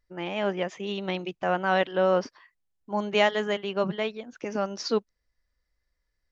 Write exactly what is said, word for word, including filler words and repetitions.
torneos y así, me invitaban a ver los mundiales de League of Legends, que son súper